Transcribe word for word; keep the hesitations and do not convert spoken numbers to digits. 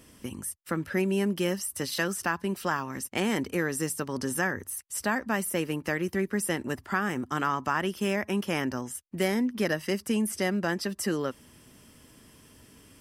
Things. From premium gifts to show-stopping flowers and irresistible desserts. Start by saving thirty-three percent with Prime on all body care and candles. Then get a fifteen-stem bunch of tulips.